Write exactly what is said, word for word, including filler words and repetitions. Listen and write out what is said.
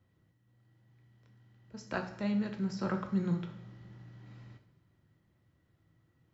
поставь таймер на сорок минут